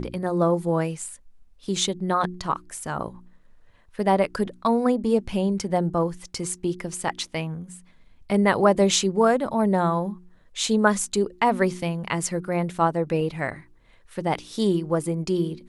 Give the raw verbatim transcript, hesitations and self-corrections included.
in a low voice. He should not talk so, for that it could only be a pain to them both to speak of such things, and that whether she would or no, she must do everything as her grandfather bade her, for that he was indeed